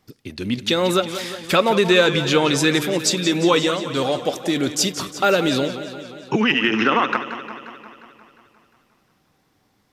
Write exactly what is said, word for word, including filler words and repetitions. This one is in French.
Et deux mille quinze, Fernand Dédé à Abidjan, les éléphants ont-ils les moyens de remporter le titre à la maison? Oui, évidemment.